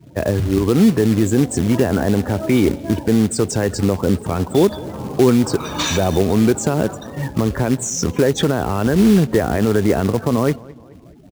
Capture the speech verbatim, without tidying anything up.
erhören, denn wir sind wieder in einem Café. Ich bin zurzeit noch in Frankfurt und Werbung unbezahlt. Man kann es vielleicht schon erahnen, der ein oder die andere von euch